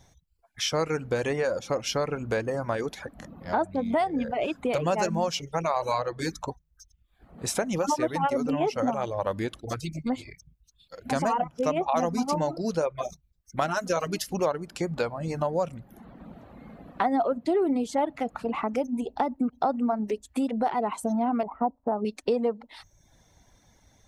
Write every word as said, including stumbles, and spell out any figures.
شر البارية شر, شر البالية ما يضحك اه يعني. صدقني بقيت طب ما ده ما يعني. هو شغال على عربيتكم. استني بس هو يا مش بنتي، بدل ما هو شغال عربيتنا، على عربيتكم ما تيجي مش مش كمان. طب عربيتنا، عربيتي فهو موجودة، ما, ما أنا عندي عربية فول وعربية كبدة، ما ينورني. انا قلت له ان يشاركك في الحاجات دي أضم- اضمن بكتير بقى لحسن يعمل حادثة ويتقلب.